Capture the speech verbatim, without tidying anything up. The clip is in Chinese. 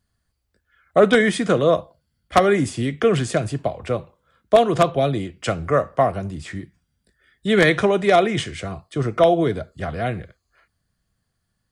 而对于希特勒，帕维利奇更是向其保证帮助他管理整个巴尔干地区，因为克罗地亚历史上就是高贵的雅利安人。